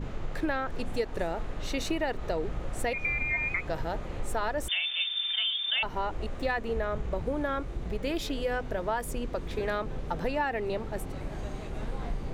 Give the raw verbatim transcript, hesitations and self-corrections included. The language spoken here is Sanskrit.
खना इत्यत्र शिशिरर्तौ सैकः सारसः इत्यादीनां बहूनां विदेशीयप्रवासीपक्षिणाम् अभयारण्यम् अस्ति।